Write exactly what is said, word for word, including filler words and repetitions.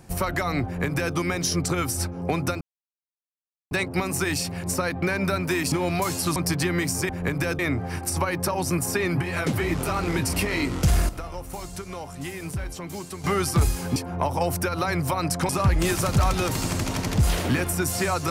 vergangen, in der du Menschen triffst und dann denkt man sich, Zeiten ändern dich, nur um euch zu unter dir mich sehen, in der in zweitausendzehn B M W dann mit K. Darauf folgte noch jenseits von Gut und Böse, auch auf der Leinwand, komm sagen, ihr seid alle letztes Jahr